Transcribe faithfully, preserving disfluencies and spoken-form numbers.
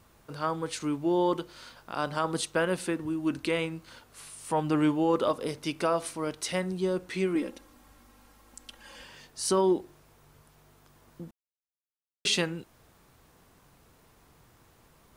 and how much reward and how much benefit we would gain from the reward of i'tikaf for a ten year period. So